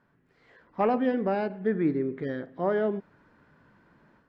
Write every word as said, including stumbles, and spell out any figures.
حالا بیایم باید ببینیم که آیا